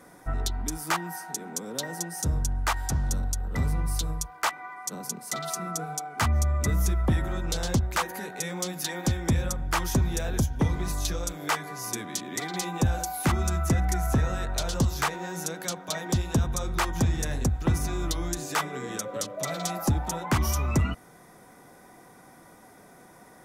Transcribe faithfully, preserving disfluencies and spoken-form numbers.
безумцы, и мой разум сам, разум сам, разум сам себя. На цепи грудная клетка, и мой дивный мир опушен. Я лишь бог без человека, забери меня отсюда, детка, сделай одолжение, закопай меня поглубже. Я не про сырую землю, я про память и про душу.